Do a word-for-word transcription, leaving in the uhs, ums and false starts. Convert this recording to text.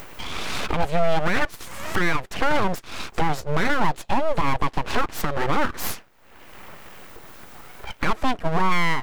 And if you remove five times, there's knowledge in there that can help someone else. I think we're